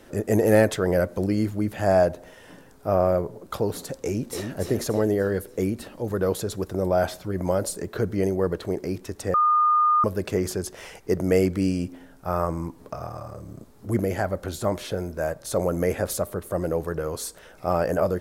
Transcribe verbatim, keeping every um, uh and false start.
In, in answering it, I believe we've had uh, close to eight. eight. I think somewhere in the area of eight overdoses within the last three months. It could be anywhere between eight to ten. Some of the cases, it may be, um, um, we may have a presumption that someone may have suffered from an overdose. Uh, in other